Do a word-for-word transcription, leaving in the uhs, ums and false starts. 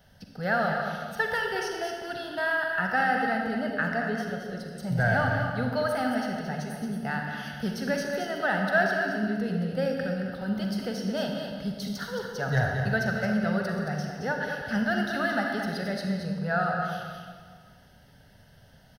있고요. 설탕 대신에 꿀이나 아가들한테는 아가베 시럽도 좋잖아요. 네. 요거 사용하셔도 맛있습니다. 대추가 씹히는 걸 안 좋아하시는 분들도 있는데 그러면 건대추 대신에 대추청 있죠. 네. 이거 적당히 넣어줘도 맛있고요. 당도는 기호에 맞게 조절하시면 되고요.